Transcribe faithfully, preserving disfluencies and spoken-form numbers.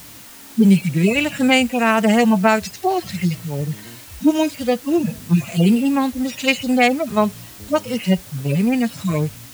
individuele gemeenteraden helemaal buiten het spel gezet worden. Hoe moet je dat doen? Moet één iemand een beslissing nemen? Want dat is het probleem in het Gooi.